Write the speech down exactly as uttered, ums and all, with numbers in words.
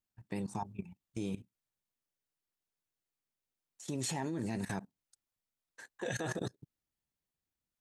เป็นความเห็นที่ทีมแชมป์เหมือนกันครับ